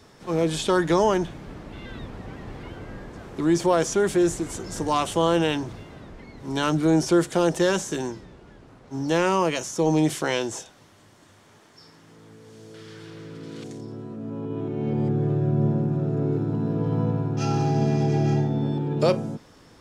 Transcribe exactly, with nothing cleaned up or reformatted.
I just started going. The reason why I surf is it's, it's a lot of fun, and now I'm doing surf contests, and now I got so many friends. Up,